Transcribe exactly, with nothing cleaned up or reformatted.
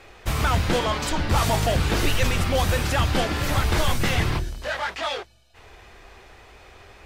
Mouthful, I'm too powerful. Beating me's more than doubtful. Here I come in, there I go.